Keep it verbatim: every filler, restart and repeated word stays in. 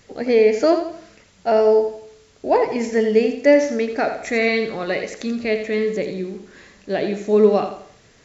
okay so uh what is the latest makeup trend or like skincare trends that you like you follow up